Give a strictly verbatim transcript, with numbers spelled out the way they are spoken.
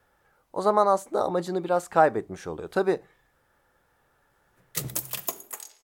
O zaman aslında amacını biraz kaybetmiş oluyor. Tabii